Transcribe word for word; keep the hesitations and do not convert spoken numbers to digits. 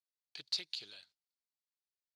particular.